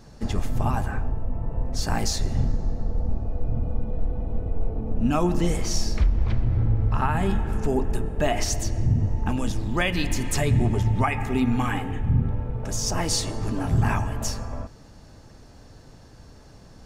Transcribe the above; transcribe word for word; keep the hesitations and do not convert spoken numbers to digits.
Your father, Saisu. Know this. I fought the best and was ready to take what was rightfully mine, but Saisu wouldn't allow it.